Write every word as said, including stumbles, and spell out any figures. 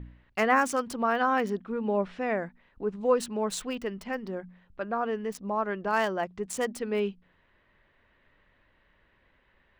And as unto mine eyes it grew more fair, with voice more sweet and tender, but not in this modern dialect, it said to me,